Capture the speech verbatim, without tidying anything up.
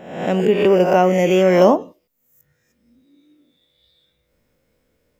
നമുക്ക് ഇട്ട് കൊടുക്കാവുന്നതേ ഉള്ളൂ.